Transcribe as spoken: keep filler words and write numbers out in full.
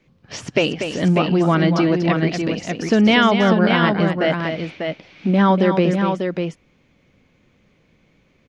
space, space and what space, we want to do with every space. Every so now, so now where we're now at, is, that, at is that now they're based. Now they're based